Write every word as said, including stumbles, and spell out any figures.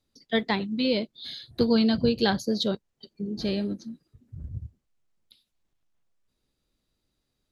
Time भी है, तो कोई ना कोई क्लासेस ज्वाइन करनी चाहिए मुझे।